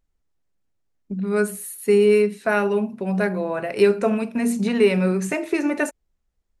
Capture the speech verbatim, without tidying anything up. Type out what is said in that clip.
Você falou um ponto agora. Eu estou muito nesse dilema. Eu sempre fiz muitas